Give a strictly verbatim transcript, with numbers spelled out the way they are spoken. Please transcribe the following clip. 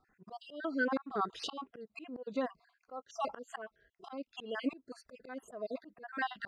गल्ला म्हापशा प्रतिभोजन कक्ष आसा थंय किल्ल्यांनी पुस्तकां सवलत करमेळटा.